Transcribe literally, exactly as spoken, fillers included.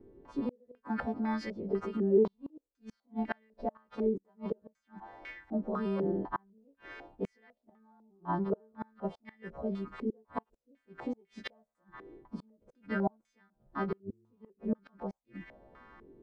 Si les effets concrètement ce type de technologie, si ce n'est pas le cas, quelles améliorations on pourrait euh, amener, et cela finalement bah, nous va rendre au final le produit plus attractif et plus efficace d'une optique de maintien à des outils le plus longtemps possible.